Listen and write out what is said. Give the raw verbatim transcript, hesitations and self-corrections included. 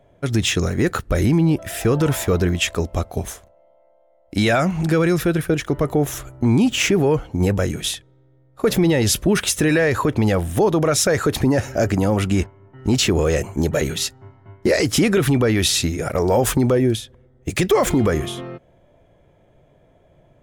каждый человек по имени Федор Федорович Колпаков. «Я, — говорил Федор Федорович Колпаков, — ничего не боюсь. Хоть меня из пушки стреляй, хоть меня в воду бросай, хоть меня огнем жги. Ничего я не боюсь. Я и тигров не боюсь, и орлов не боюсь, и китов не боюсь».